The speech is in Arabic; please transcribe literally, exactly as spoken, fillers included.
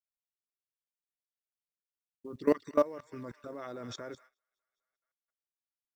وتروح تدوّر في المكتبة على مش عارف